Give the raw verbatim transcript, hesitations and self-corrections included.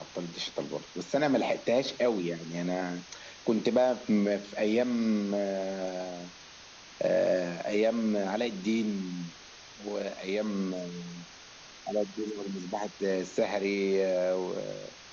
ابطال الديجيتال برضه، بس انا ما لحقتهاش قوي يعني. انا كنت بقى في في ايام آه، آه، ايام علاء الدين، وايام علاء الدين والمصباح السحري، آه، و-